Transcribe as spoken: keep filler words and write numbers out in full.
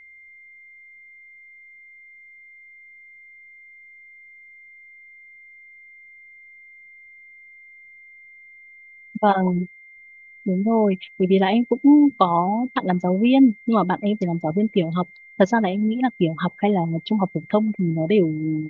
Vâng, đúng rồi, bởi vì là em cũng có bạn làm giáo viên, nhưng mà bạn em thì làm giáo viên tiểu học. Thật ra là em nghĩ là tiểu học hay là trung học phổ thông thì nó đều